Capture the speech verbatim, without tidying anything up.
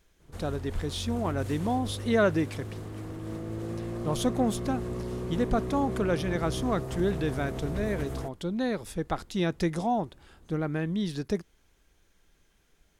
à la dépression, à la démence et à la décrépitude. Dans ce constat, il est patent que la génération actuelle des vingtenaires et trentenaires fait partie intégrante de la mainmise des technologies.